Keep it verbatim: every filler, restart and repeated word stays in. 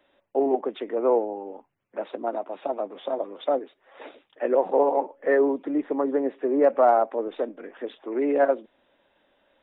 Hubo que che quedou da semana pasada, do sábado, sabes? E logo eu utilizo moi ben este día para, por sempre, gestorías,